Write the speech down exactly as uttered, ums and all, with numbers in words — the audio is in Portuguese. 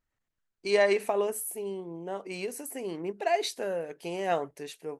E aí falou assim, não, e isso assim, me empresta quinhentos para eu